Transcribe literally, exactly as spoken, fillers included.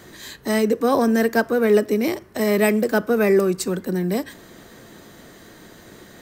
ഇതിപ്പോൾ ഒന്നര കപ്പ് വെള്ളത്തിന് രണ്ട് കപ്പ് വെള്ളം ഒഴിച്ചു കൊടുക്കുന്നുണ്ട്.